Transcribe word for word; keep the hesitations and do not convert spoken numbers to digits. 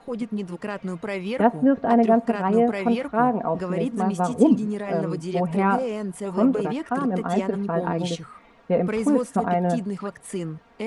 проходит недвукратную проверку, а трехкратную проверку, говорит заместитель генерального директора ГНЦВБ «Вектор» Татьяна Непомнящих. Производство пептидных вакцин